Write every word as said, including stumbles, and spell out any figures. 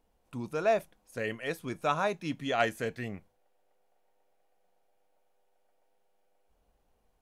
To the left, same as with the high D P I setting.